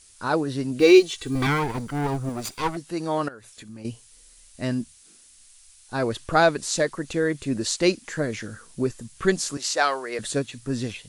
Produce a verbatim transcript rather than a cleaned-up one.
I was engaged to marry a girl who was everything on earth to me, and I was private secretary to the state treasurer with the princely salary of such a position.